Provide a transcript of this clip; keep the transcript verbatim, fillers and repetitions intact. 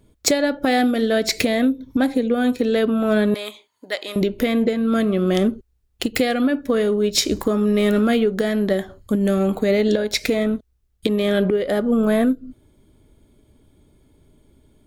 Cal apaya me loc ken ma kilwongo ki leb munu ni The Independent Monument kiketo me poyo wic i kom nino ma Uganda onongo kwede loc ken i nino dwe abungwen